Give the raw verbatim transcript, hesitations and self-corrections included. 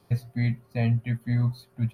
high-speed centrifuges to